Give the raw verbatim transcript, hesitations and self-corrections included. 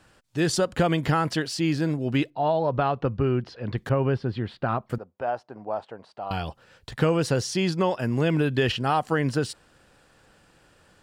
This upcoming concert season will be all about the boots, and Tecovas is your stop for the best in Western style. Tecovas has seasonal and limited edition offerings this